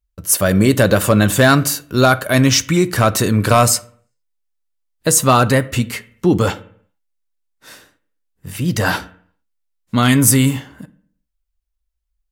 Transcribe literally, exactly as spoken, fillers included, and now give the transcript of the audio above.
Zwei Meter davon entfernt lag eine Spielkarte im Gras. Es war der Pik Bube. Wieder. Meinen Sie,